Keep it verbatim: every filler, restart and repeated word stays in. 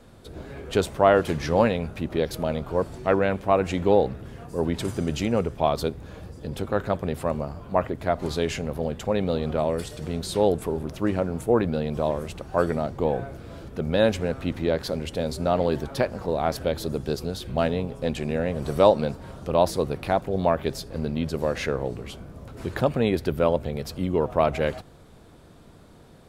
Just prior to joining P P X Mining Corp, I ran Prodigy Gold, where we took the Magino deposit and took our company from a market capitalization of only twenty million dollars to being sold for over three hundred forty million dollars to Argonaut Gold. The management at P P X understands not only the technical aspects of the business, mining, engineering, and development, but also the capital markets and the needs of our shareholders. The company is developing its Igor project